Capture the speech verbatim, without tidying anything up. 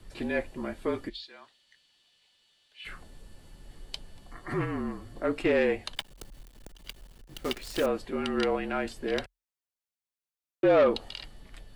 connect my focus cell. Okay. Focus cell is doing really nice there. So,